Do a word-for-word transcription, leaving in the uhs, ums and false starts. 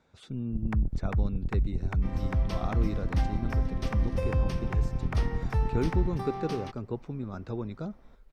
순자본 대비한 이 알오이라든지 이런 것들이 좀 높게 나오기도 했었지만 결국은 그때도 약간 거품이 많다 보니까